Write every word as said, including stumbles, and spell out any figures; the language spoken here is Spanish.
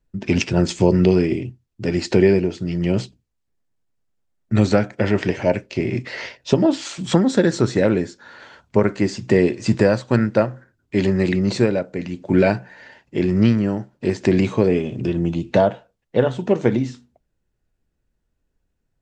el trasfondo de, de la historia de los niños nos da a reflejar que somos, somos seres sociables, porque si te, si te das cuenta, el- en el inicio de la película, el niño, este, el hijo de- del militar, era súper feliz.